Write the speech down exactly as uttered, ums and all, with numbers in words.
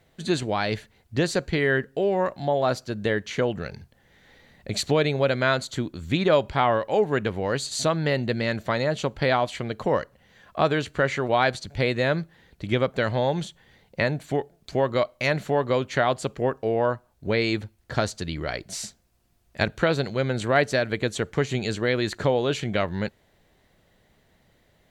his wife, disappeared, or molested their children. Exploiting what amounts to veto power over a divorce, some men demand financial payoffs from the court. Others pressure wives to pay them, to give up their homes, and for, forego, and forego child support or waive custody rights. At present, women's rights advocates are pushing Israel's coalition government